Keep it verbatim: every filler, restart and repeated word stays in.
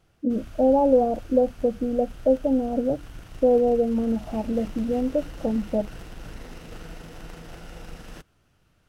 Evaluar los posibles escenarios se deben manejar los siguientes conceptos.